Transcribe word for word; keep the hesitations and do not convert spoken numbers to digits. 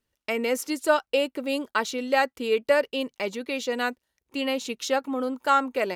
एनएसडीचो एक विंग आशिल्ल्या theatre in एज्युकेशनांत तिणें शिक्षक म्हणून काम केलें.